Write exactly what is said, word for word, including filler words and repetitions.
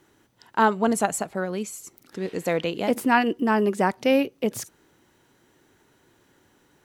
Um, when is that set for release? Is there a date yet? It's not not an exact date. It's